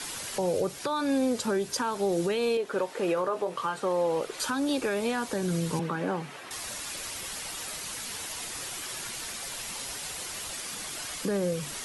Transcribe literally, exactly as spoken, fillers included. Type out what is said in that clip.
어, 어떤 절차고 왜 그렇게 여러 번 가서 상의를 해야 되는 건가요? 네.